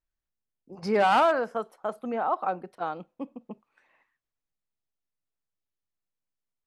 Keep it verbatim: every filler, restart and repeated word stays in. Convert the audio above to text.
Ja, das hast, hast du mir auch angetan.